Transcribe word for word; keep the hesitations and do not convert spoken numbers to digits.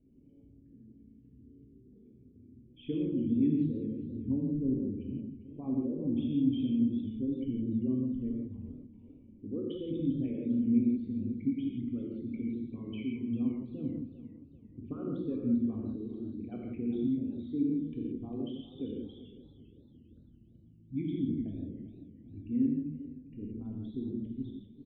Show the insect home version while the other machine shown is approaching and run tech home. The workstation's pad underneath the scene keeps it in place in case the polisher runs off assembly. The final step in the process is the application of the sealant to the polished surface. Using the pad, begin to apply the sealant to the